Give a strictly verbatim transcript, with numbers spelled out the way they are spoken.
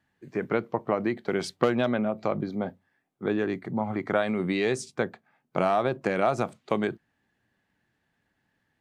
tie predpoklady, ktoré spĺňame na to, aby sme vedeli, mohli krajinu viesť, tak práve teraz, a v tom je